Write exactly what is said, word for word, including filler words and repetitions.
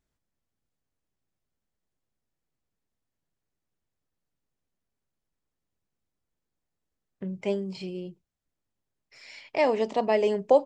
Entendi. É, eu já trabalhei um pouco.